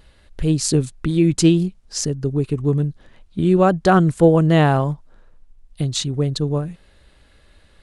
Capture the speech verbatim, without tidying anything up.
"Piece of beauty," said the wicked woman, "you are done for now," and she went away.